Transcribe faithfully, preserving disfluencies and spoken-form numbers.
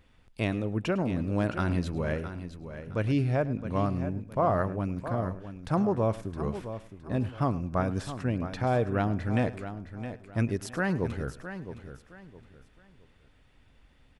And the gentleman went on his way, but he hadn't gone far when the car tumbled off the roof and hung by the string tied round her neck, and it strangled her.